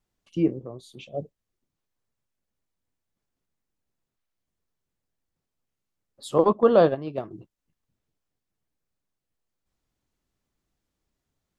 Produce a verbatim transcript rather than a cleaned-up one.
كتير بس مش عارف. بس هو كل اغانيه جامده.